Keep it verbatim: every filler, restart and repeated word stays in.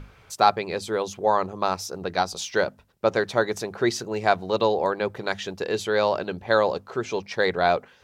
stopping Israel's war on Hamas in the Gaza Strip, but their targets increasingly have little or no connection to Israel and imperil a crucial trade route